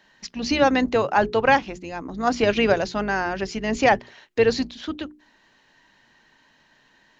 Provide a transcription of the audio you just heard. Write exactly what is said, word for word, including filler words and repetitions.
exclusivamente altobrajes, digamos, ¿no? Hacia arriba, la zona residencial. Pero si tú,